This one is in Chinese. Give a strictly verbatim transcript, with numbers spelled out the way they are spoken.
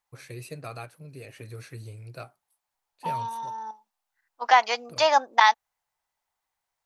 谁先到达终点谁就是赢的，这样子。嗯，我感觉你对。这个难